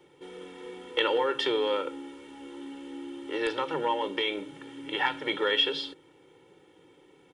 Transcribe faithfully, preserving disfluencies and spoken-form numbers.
In order to, uh, there's nothing wrong with being, you have to be gracious.